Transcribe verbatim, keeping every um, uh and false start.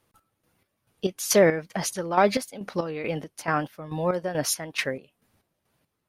It served as the largest employer in the town for more than a century.